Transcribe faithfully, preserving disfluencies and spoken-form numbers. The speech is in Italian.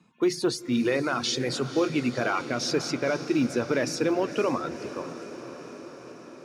Questo stile nasce nei sobborghi di Caracas e si caratterizza per essere molto romantico.